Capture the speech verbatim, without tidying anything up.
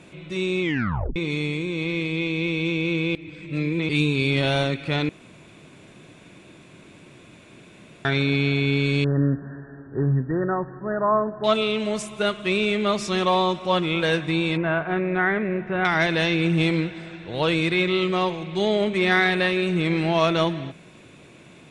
إياك نستعين اهدنا الصراط المستقيم صراط الذين أنعمت عليهم غير المغضوب عليهم ولا الضالين